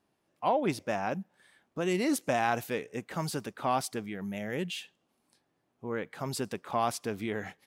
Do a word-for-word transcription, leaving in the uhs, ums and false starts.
always bad, but it is bad if it, it comes at the cost of your marriage, or it comes at the cost of your